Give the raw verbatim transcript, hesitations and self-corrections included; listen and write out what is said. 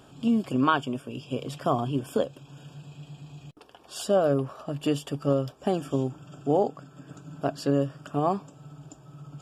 You can imagine if we hit his car, he would flip. So, I've just took a painful walk back to the car.